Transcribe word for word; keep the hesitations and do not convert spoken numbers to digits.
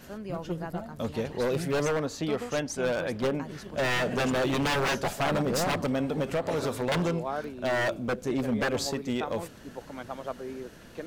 Okay, well, if you ever want to see your friends uh, again, uh, then uh, you know where to find them. It's not the metropolis of London, uh, but the even better city of